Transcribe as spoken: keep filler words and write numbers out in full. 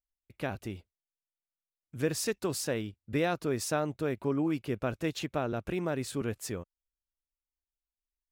peccati. Versetto sei. Beato e santo è colui che partecipa alla prima risurrezione.